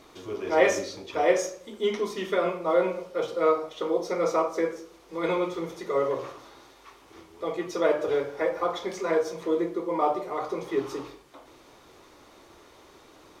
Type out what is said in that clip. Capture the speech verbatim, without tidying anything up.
Preis, Preis inklusive einen neuen äh, Schamotzenersatz jetzt neunhundertfünfzig Euro. Dann gibt es eine weitere Hackschnitzelheizung, Fröhlich Turbomatic achtundvierzig.